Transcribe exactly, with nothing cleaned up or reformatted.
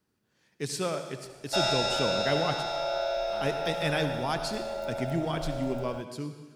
It's a it's it's a dope show. Like I watch it, I, I and I watch it. Like if you watch it, you would love it too.